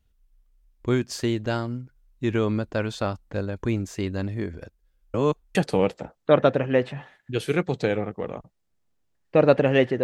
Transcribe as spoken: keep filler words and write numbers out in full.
På utsidan, i rummet där du satt eller på insidan i huvudet. Och... Mucha torta. Torta tres leches. Yo soy repostero, recuerda. Torta tres leches.